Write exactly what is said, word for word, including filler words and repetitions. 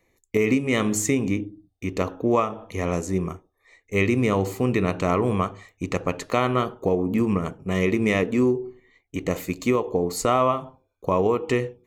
Elimu ya msingi itakuwa ya lazima. Elimu ya ufundi na taaluma itapatikana kwa ujumla, na elimu ya juu itafikiwa kwa usawa kwa wote